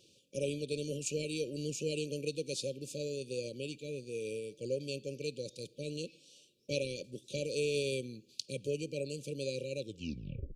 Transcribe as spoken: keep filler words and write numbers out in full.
Ahora mismo tenemos usuarios, un usuario en concreto que se ha cruzado desde América, desde Colombia en concreto hasta España, para buscar eh, apoyo para una enfermedad rara que tiene.